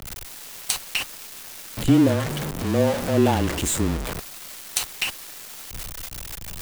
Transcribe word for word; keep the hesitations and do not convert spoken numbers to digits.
Tina no olal Kisumu.